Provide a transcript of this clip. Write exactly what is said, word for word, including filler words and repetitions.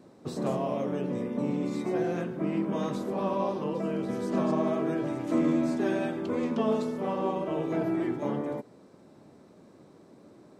A star in the east and we must follow. There's a star in the east and we must follow if we want to.